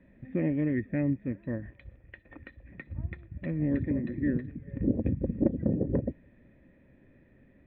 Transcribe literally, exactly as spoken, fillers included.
So what have we found so far? I've been working over here.